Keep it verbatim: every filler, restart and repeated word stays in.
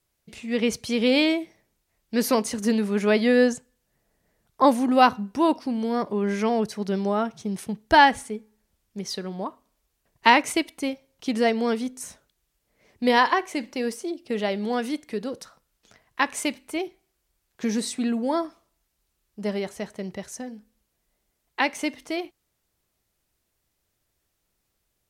Puis respirer, me sentir de nouveau joyeuse, en vouloir beaucoup moins aux gens autour de moi qui ne font pas assez, mais selon moi, à accepter qu'ils aillent moins vite, mais à accepter aussi que j'aille moins vite que d'autres, accepter que je suis loin derrière certaines personnes, accepter